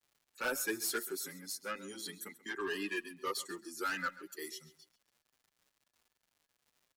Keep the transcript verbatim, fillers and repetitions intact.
Class A surfacing is done using computer-aided industrial design applications.